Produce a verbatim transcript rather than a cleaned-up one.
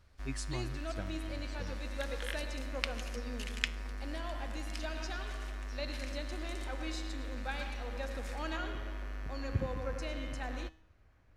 Please do not miss any part of it. We have exciting programs for you. And now at this juncture, ladies and gentlemen, I wish to invite our guest of honor, Honorable Protais Mitali.